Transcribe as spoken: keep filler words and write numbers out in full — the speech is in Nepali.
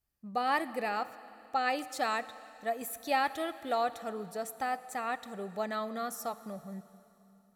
बार ग्राफ, पाई चार्ट र स्क्याटर प्लटहरू जस्ता चार्टहरू बनाउन सक्नुहुन्छ।